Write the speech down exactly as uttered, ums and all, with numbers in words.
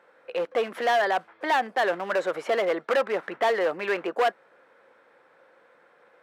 Está inflada la planta, los números oficiales del propio hospital de dos mil veinticuatro.